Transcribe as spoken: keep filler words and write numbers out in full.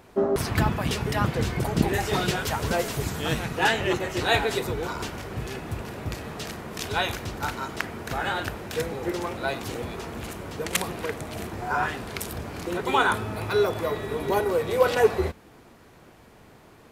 Suka fahimta ko kuma fahimta. Layin kake so ko? Layin? A'a. Ba na girman layin. Dan Muhammad. Layin. Ka tuma na? Dan Allah ku ya ku. Ba ni wallahi ku